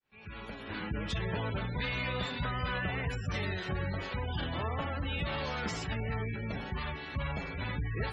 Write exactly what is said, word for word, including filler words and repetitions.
Don't you wanna feel my skin on your skin?